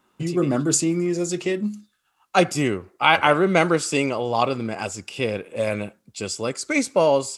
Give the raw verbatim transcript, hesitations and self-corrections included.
You T V. Remember seeing these as a kid? I do. I, I remember seeing a lot of them as a kid, and just like Spaceballs,